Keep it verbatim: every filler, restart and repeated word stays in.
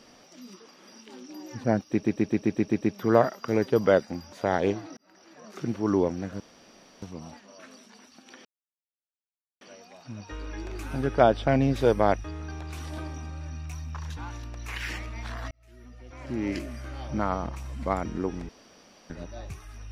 อาจารย์ติดติดติดติดติดติดติดธุระก็เลยจะแบกสายขึ้นภูหลวงนะครับบรรยากาศช่วงนี้ใส่บาตรที่หน้าบ้านลุงนะครับ